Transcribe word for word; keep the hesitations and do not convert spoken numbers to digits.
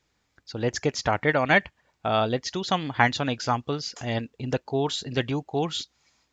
So let's get started on it. Uh, let's do some hands-on examples, and in the course, in the due course,